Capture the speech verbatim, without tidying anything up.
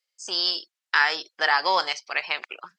si hay dragones, por ejemplo.